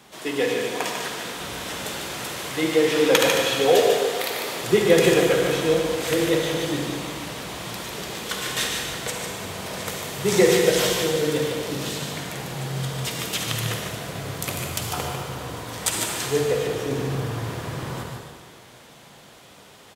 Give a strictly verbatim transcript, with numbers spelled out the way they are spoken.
Dégagez. Dégagez la percussion. Dégagez la percussion. Dégagez. Dégagez la percussion. Dégagez. Dégagez.